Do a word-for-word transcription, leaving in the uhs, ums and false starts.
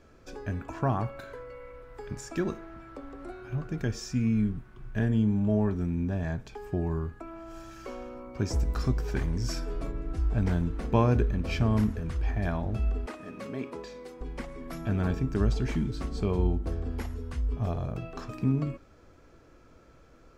and crock and skillet. I don't think I see any more than that for place to cook things. And then bud and chum and pal and mate. And then I think the rest are shoes. So uh, cooking.